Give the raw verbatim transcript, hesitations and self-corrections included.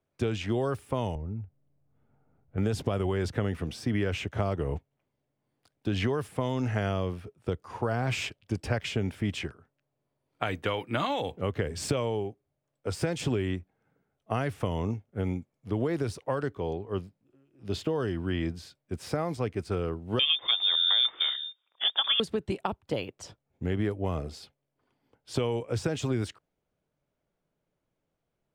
Does your phone, and this, by the way, is coming from C B S Chicago, does your phone have the crash detection feature? I don't know. Okay, so essentially, iPhone, and the way this article or the story reads, it sounds like it's a... Re- it was with the update. Maybe it was. So essentially, this